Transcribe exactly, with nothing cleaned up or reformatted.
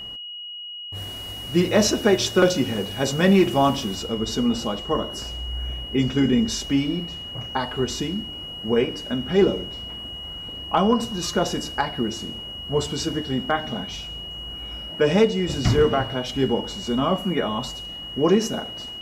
The S F H thirty head has many advantages over similar sized products, including speed, accuracy, weight and payload. I want to discuss its accuracy, more specifically backlash. The head uses zero backlash gearboxes, and I often get asked, what is that?